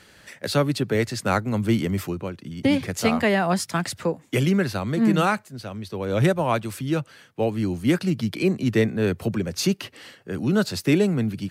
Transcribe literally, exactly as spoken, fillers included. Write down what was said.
Så er vi tilbage til snakken om V M i fodbold i, i Katar. Det tænker jeg også straks på. Ja, lige med det samme. Ikke? Mm. Det er nøjagtigt den samme historie. Og her på Radio fire, hvor vi jo virkelig gik ind i den øh, problematik, øh, uden at tage stilling, men vi gik